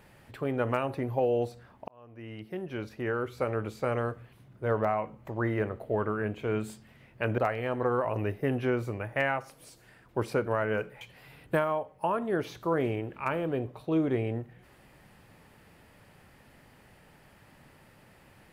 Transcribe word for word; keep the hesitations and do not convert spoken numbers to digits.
Between the mounting holes on the hinges here, center to center, they're about three and a quarter inches. And the diameter on the hinges and the hasps, we're sitting right at. Now, on your screen, I am including